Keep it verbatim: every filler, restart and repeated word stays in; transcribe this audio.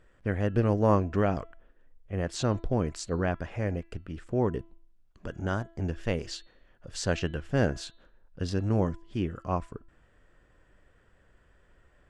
There had been a long drought, and at some points the Rappahannock could be forded, but not in the face of such a defense as the North here offered.